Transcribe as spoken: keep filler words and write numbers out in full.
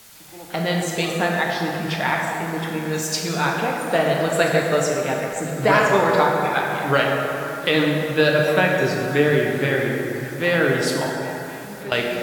and then space-time actually contracts in between those two objects, then it looks like they're closer together. So that's what we're talking about here. Right. And the effect is very, very, very small. Like,